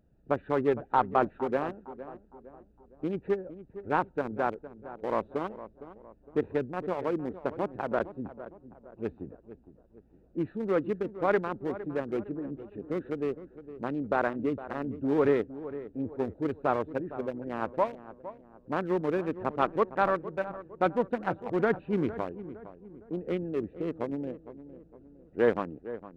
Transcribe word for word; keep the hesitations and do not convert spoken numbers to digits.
و شاید اول شدن اینی که رفتن در خراسان به خدمت آقای مصطفی تبسی رسیدن. ایشون راجع به کار من پرسیدن، راجع به این چطور شده من این برنده چند دوره این کنکور سراسری شدم و این حرفا. من رو مورد تفقد قرار دادم و گفتم از خدا چی میخوای؟ این این نوشته خانم ریحانی.